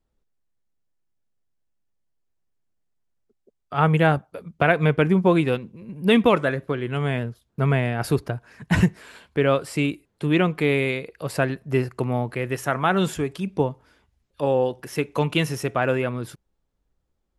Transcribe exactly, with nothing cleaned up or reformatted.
Ah, mira, para, me perdí un poquito. No importa el spoiler, no me, no me asusta. Pero si tuvieron que, o sea, de- como que desarmaron su equipo, o se- con quién se separó, digamos. de su-